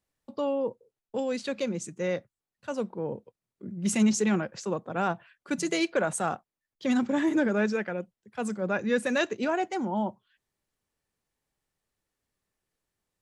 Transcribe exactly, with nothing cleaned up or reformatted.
事を一生懸命してて家族を犠牲にしてるような人だったら、口でいくらさ君のプライドが大事だから家族が優先だよって言われても